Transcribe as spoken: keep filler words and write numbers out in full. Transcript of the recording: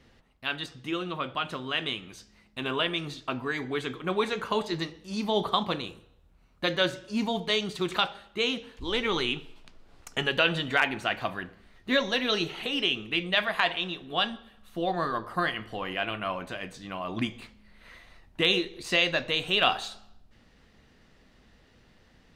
I'm just dealing with a bunch of lemmings, and the lemmings agree with Wizard Coast. No, Wizard Coast is an evil company that does evil things to its customers. They literally, in the Dungeons and Dragons I covered, they're literally hating. They've never had any, one former or current employee, I don't know, it's, a, it's you know, a leak. They say that they hate us.